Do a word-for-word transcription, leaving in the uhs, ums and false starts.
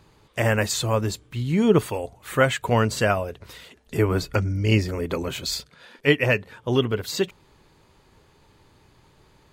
and I saw this beautiful fresh corn salad. It was amazingly delicious. It had a little bit of citrus.